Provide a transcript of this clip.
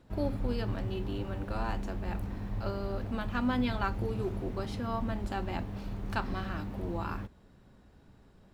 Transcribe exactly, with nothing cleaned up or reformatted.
กูคุยกับมันดีๆมันก็อาจจะแบบเออมันถ้ามันยังรักกูอยู่กูก็เชื่อว่ามันจะแบบกลับมาหากูอะ